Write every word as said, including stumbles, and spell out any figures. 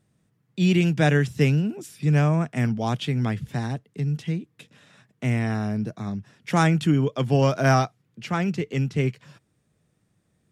eating better things, you know, and watching my fat intake, and um, trying to avoid, uh, trying to intake